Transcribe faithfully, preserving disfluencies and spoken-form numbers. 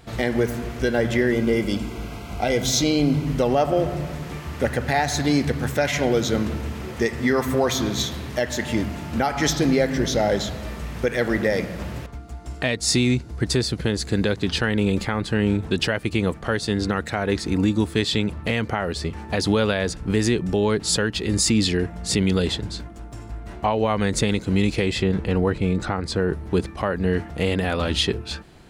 and with the Nigerian Navy. I have seen the level, the capacity, the professionalism that your forces execute, not just in the exercise, but every day. At sea, participants conducted training encountering the trafficking of persons, narcotics, illegal fishing, and piracy, as well as visit, board, search, and seizure simulations, all while maintaining communication and working in concert with partner and allied ships.